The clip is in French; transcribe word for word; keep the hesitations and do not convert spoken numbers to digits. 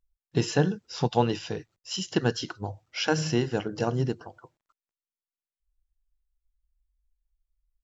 Les sels sont en effet systématiquement chassés vers le dernier des plans d'eau.